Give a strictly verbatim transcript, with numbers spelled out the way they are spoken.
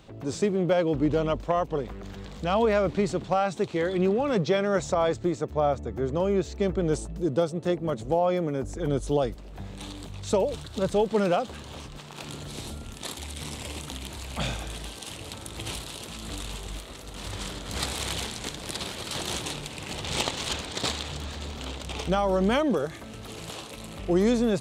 The sleeping bag will be done up properly. Now we have a piece of plastic here, and you want a generous sized piece of plastic. There's no use skimping this. It doesn't take much volume, and it's, and it's light. So let's open it up. Now remember, we're using this